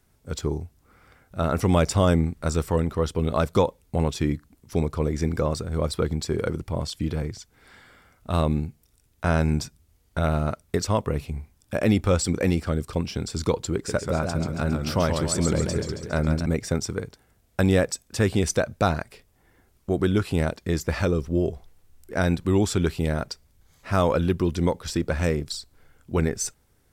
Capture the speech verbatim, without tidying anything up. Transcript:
at all. Uh, and from my time as a foreign correspondent, I've got one or two former colleagues in Gaza who I've spoken to over the past few days. Um, and uh, it's heartbreaking. Any person with any kind of conscience has got to accept that, that and, and, and, and try, try to assimilate it, it and, and make sense of it. And yet, taking a step back, what we're looking at is the hell of war. And we're also looking at how a liberal democracy behaves when it's